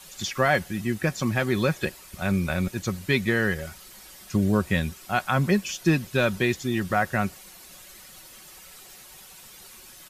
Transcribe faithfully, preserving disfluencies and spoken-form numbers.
described, you've got some heavy lifting, and, and it's a big area to work in. I, I'm interested, uh, based on your background,